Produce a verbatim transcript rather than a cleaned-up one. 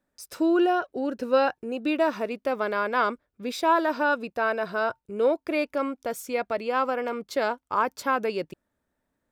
स्थूल ऊर्ध्व निबिडहरितवनानां विशालः वितानः नोक्रेकं तस्य पर्यावरणं च आच्छादयति।